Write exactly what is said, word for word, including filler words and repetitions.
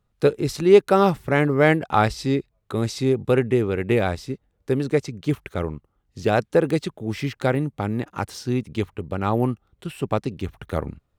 تہٕ اس لیے کانٛہہ فرینٛڈ وینٛڈ آسہِ کٲنٛسہِ بٔرٕڑے ؤرٕڑے آسہِ تٔمِس گژھِ گفٹ کرُن زیادٕ تر گژھِ کوٗشش کرٕنۍ پننہِ اتھہٕ سۭتۍ گفٹ بناوُن تہٕ سُہ پتہٕ گفٹ کرُن۔